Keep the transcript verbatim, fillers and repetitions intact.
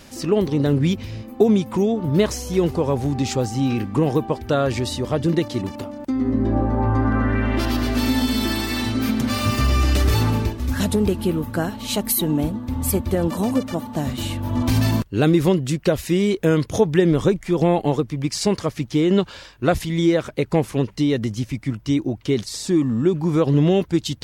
C'est Londres Nangui au micro. Merci encore à vous de choisir Grand Reportage sur Radio Ndekeluka. Radio Ndekeluka, chaque semaine, c'est un grand reportage. La mévente du café, un problème récurrent en République centrafricaine. La filière est confrontée à des difficultés auxquelles seul le gouvernement peut y